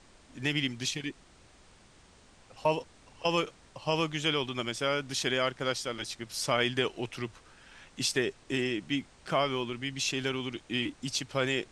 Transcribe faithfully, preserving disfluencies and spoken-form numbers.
Ne bileyim dışarı hava hava hava güzel olduğunda mesela dışarıya arkadaşlarla çıkıp sahilde oturup işte e, bir kahve olur bir bir şeyler olur e, içip hani